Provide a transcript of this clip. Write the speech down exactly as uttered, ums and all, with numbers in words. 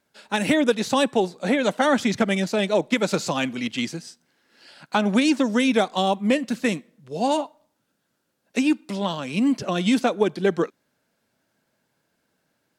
And here are the disciples, here are the Pharisees coming in saying, oh, give us a sign, will you, Jesus? And we, the reader, are meant to think, what? Are you blind? And I use that word deliberately.